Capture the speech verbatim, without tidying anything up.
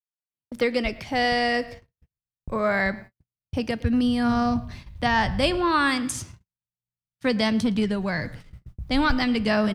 if they're going to cook or pick up a meal, that they want for them to do the work. They want them to go